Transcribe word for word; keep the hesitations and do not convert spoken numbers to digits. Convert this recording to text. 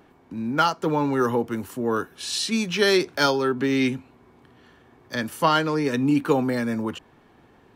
Not the one we were hoping for. C J Ellerby. And finally, a Nico Mannion, which